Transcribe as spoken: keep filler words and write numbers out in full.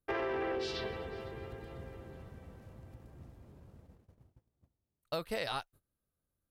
Okay, I